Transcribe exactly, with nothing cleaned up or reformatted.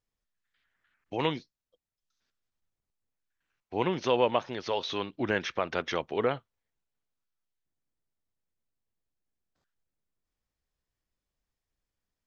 Wohnung, Wohnung sauber machen ist auch so ein unentspannter Job, oder?